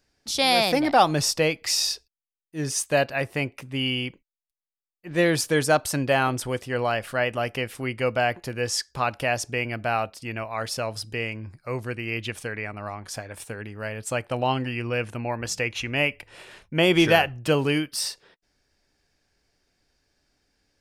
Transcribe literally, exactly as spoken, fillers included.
The thing about mistakes is that I think the there's there's ups and downs with your life, right? Like if we go back to this podcast being about, you know, ourselves being over the age of thirty on the wrong side of thirty, right? It's like the longer you live, the more mistakes you make. Maybe sure. that dilutes